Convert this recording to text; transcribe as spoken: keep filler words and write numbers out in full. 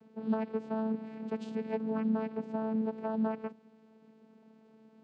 Microphone, just one microphone, one microphone.